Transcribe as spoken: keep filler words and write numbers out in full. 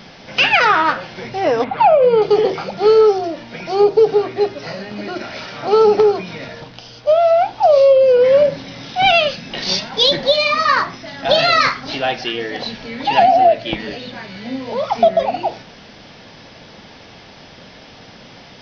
She likes ears. She likes to lick ears.